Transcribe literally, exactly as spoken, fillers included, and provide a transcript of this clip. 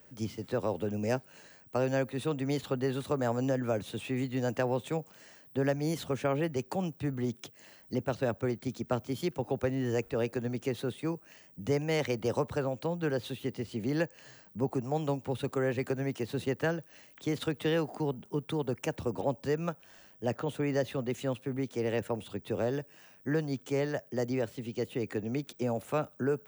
dix-sept heures heure de Nouméa, par une allocution du ministre des Outre-mer, Manuel Valls, suivie d'une intervention de la ministre chargée des comptes publics. Les partenaires politiques y participent en compagnie des acteurs économiques et sociaux, des maires et des représentants de la société civile. Beaucoup de monde donc pour ce collège économique et sociétal qui est structuré au cours, autour de quatre grands thèmes: la consolidation des finances publiques et les réformes structurelles, le nickel, la diversification économique et enfin le